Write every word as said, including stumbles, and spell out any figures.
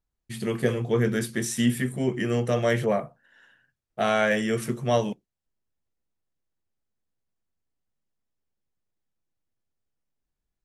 mostrou que é num corredor específico e não tá mais lá. Aí eu fico maluco.